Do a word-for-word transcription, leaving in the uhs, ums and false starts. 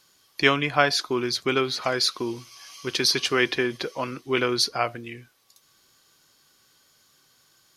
The only high school is Willows High School, which is situated on Willows Avenue.